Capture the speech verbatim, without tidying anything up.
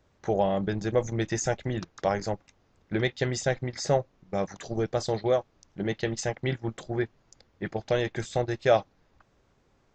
Pour un Benzema, vous mettez cinq mille, par exemple. Le mec qui a mis cinq mille cent, bah, vous ne trouverez pas son joueur. Le mec qui a mis cinq mille, vous le trouvez. Et pourtant, il n'y a que cent d'écart.